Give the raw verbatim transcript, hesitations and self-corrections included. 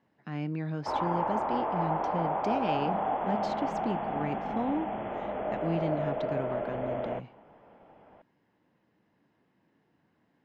I am your host, Julia Busby, and today, let's just be grateful that we didn't have to go to work on Monday.